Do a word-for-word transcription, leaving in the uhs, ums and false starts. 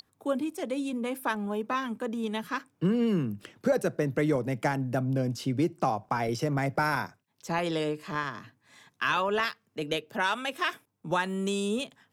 ควรที่จะได้ยินได้ฟังไว้บ้างก็ดีนะคะอืมเพื่อจะเป็นประโยชน์ในการดำเนินชีวิตต่อไปใช่ไหมป้าใช่เลยค่ะเอาละเด็กๆพร้อมไหมคะวันนี้